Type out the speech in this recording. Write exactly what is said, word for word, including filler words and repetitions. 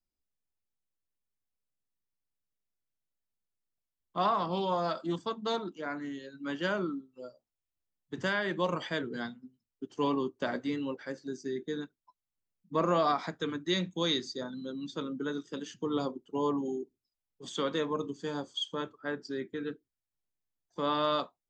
اه، هو يفضل يعني المجال بتاعي بره حلو يعني، البترول والتعدين والحاجات اللي زي كده. بره حتى ماديا كويس يعني، مثلا بلاد الخليج كلها بترول و... والسعودية برضو فيها فوسفات وحاجات زي كده.